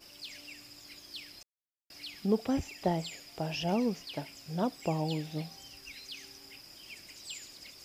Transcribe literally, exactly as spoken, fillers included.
Ну поставь, пожалуйста, на паузу.